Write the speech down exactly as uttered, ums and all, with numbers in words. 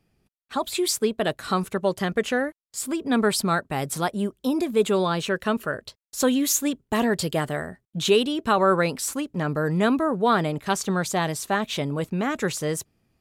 Helps you sleep at a comfortable temperature? Sleep Number smart beds let you individualize your comfort, so you sleep better together. J D Power ranks Sleep Number number one in customer satisfaction with mattresses